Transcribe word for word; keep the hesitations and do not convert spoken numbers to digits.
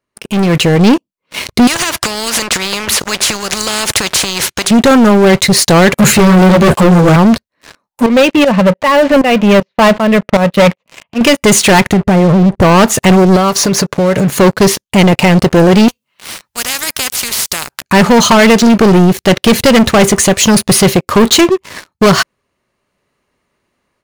in your journey? Do you have goals and dreams which you would love to achieve, but you don't know where to start or feel a little bit overwhelmed? Or maybe you have a thousand ideas, five hundred projects, and get distracted by your own thoughts and would love some support on focus and accountability. Whatever gets you stuck, I wholeheartedly believe that Gifted and Twice Exceptional specific coaching will